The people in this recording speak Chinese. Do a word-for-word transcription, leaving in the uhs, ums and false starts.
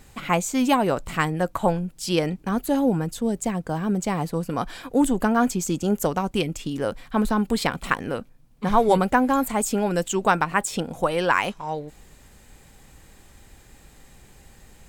还是要有谈的空间。然后最后我们出了价格，他们家还说什么屋主刚刚其实已经走到电梯了，他们说他们不想谈了，然后我们刚刚才请我们的主管把他请回来。好，